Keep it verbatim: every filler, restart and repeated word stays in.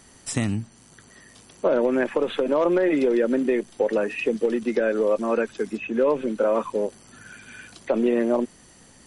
Sí. Bueno, con un esfuerzo enorme y obviamente por la decisión política del gobernador Axel Kicillof, un trabajo también enorme